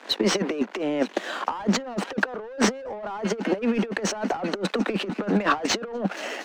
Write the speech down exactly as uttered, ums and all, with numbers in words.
इसे देखते हैं। आज हफ्ते का रोज है और आज एक नई वीडियो के साथ आप दोस्तों की खिदमत में हाजिर हूँ।